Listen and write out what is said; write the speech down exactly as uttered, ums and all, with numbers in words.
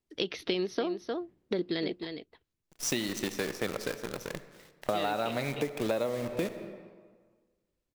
extenso del planeta. planeta. Sí, sí, sí, sí lo sé, sí lo sé. Claramente, claramente.